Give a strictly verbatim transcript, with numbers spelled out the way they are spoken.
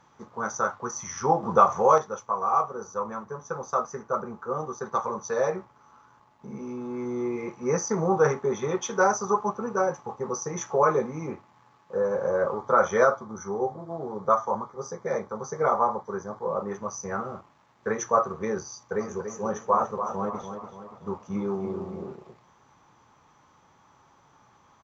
com, essa, com esse jogo da voz, das palavras, ao mesmo tempo você não sabe se ele está brincando ou se ele está falando sério. E, e esse mundo R P G te dá essas oportunidades, porque você escolhe ali é, o trajeto do jogo da forma que você quer. Então você gravava, por exemplo, a mesma cena três, quatro vezes, três opções, quatro opções, do que o...